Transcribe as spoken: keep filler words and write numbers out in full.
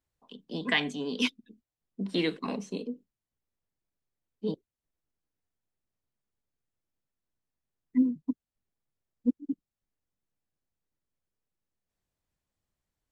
いい感じに生きるかもしれない。うん